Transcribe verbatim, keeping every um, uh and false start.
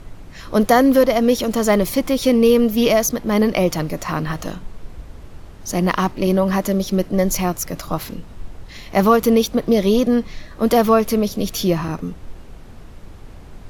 Und dann würde er mich unter seine Fittiche nehmen, wie er es mit meinen Eltern getan hatte. Seine Ablehnung hatte mich mitten ins Herz getroffen. Er wollte nicht mit mir reden und er wollte mich nicht hier haben.